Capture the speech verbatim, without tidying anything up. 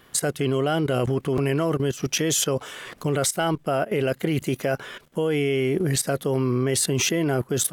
stato in Olanda, ha avuto un enorme successo con la stampa e la critica, poi è stato messo in scena questo